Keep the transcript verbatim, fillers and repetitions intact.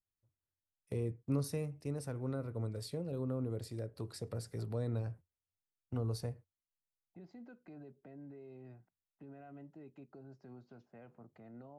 Eh, no sé, ¿tienes alguna recomendación? ¿Alguna universidad tú que sepas que es buena? No lo sé. Yo siento que depende primeramente de qué cosas te gusta hacer, porque no